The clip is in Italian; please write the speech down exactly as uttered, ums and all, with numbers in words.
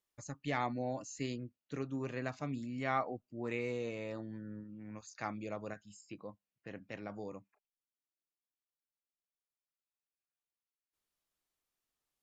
sappiamo se introdurre la famiglia oppure un- uno scambio lavoratistico per, per lavoro.